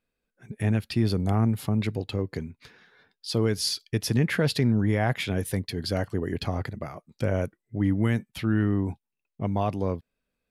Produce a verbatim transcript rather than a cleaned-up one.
An N F T is a non-fungible token. So it's it's an interesting reaction, I think, to exactly what you're talking about, that we went through a model of